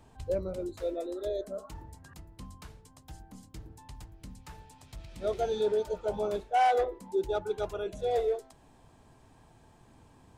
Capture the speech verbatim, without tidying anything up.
Déjame revisar la libreta. Veo que la libreta está en buen estado y usted aplica para el sello.